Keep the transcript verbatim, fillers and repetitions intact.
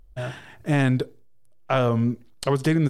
Yeah. And um, I was dating